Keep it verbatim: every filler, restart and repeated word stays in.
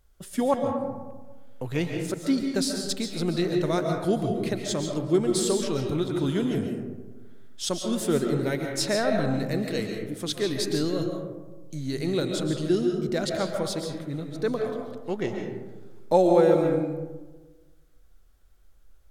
fjorten. Okay. Fordi der skete der simpelthen det, at der var en gruppe kendt som The Women's Social and Political Union, som udførte en række terrorlignende angreb forskellige steder i England som et led i deres kamp for at sikre kvinder stemmeret. Okay. Og øhm,